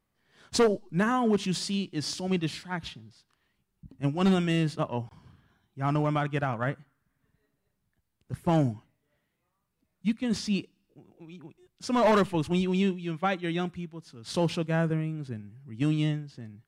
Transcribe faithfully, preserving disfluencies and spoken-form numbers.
So now what you see is so many distractions. And one of them is, uh-oh, y'all know where I'm about to get out, right? The phone. You can see, some of the older folks, when you, when you, you invite your young people to social gatherings and reunions and